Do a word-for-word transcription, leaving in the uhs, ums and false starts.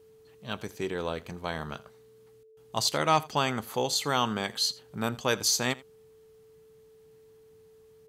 amphitheater-like environment. I'll start off playing the full surround mix and then play the same